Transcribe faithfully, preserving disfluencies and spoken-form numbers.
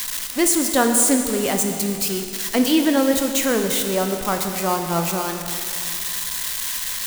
This was done simply as a duty, and even a little churlishly on the part of Jean Valjean.